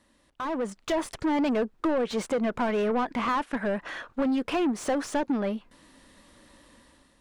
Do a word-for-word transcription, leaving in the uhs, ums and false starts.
I was just planning a gorgeous dinner party I want to have for her when you came so suddenly.